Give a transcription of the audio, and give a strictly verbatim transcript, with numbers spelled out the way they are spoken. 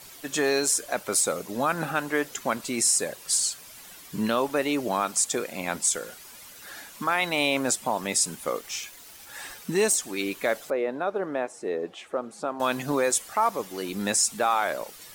Messages, episode one hundred twenty-six. Nobody wants to answer. My name is Paul Mason Foch. This week I play another message from someone who has probably misdialed.